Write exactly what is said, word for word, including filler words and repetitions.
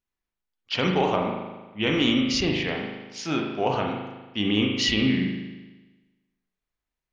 陈伯衡，原名宪玄，字伯衡，笔名行瑜。